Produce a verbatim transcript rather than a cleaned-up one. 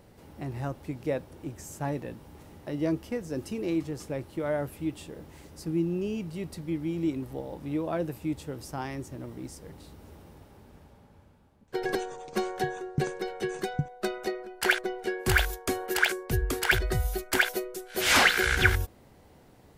and help you get excited. Uh, young kids and teenagers like you are our future. So we need you to be really involved. You are the future of science and of research.